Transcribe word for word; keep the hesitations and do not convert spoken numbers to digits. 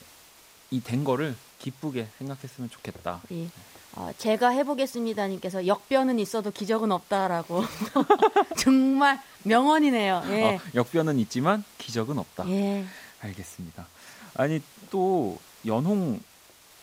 된 거를 기쁘게 생각했으면 좋겠다. 예. 어, 제가 해보겠습니다님께서 역변은 있어도 기적은 없다라고 정말 명언이네요. 예. 어, 역변은 있지만 기적은 없다. 예. 알겠습니다. 아니 또 연홍